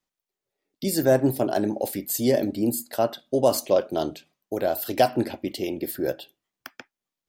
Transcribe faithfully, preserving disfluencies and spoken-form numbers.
Diese werden von einem Offizier im Dienstgrad Oberstleutnant oder Fregattenkapitän geführt.